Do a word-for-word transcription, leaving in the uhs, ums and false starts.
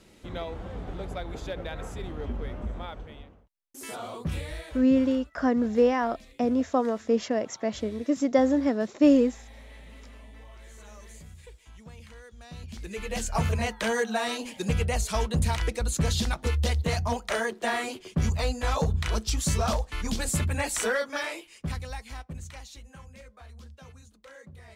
you know, it looks like we're shutting down the city real quick, in my opinion. Really convey out any form of facial expression because it doesn't have a face. The nigga that's off in that third lane, the nigga that's holding topic of discussion, I put that there on everything. You ain't know what you slow, you been sipping that syrup, man. Cocky like happiness, got shitting on everybody.